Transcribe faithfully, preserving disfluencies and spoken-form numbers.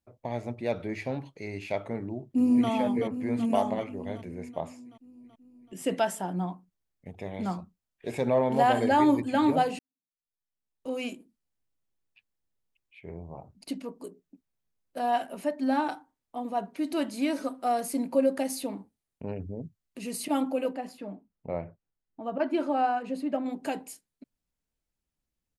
Par exemple, il y a deux chambres et chacun loue et Non, chacun un peu se non, partage le reste des espaces. c'est pas ça, non, Intéressant. non. Et c'est normalement dans Là, les là, villes on, là, on va, étudiantes? jou- oui, Je vois. tu peux, euh, en fait, là, on va plutôt dire, euh, c'est une colocation. Mhm. Je suis en colocation. Ouais. On va pas dire, euh, je suis dans mon cut.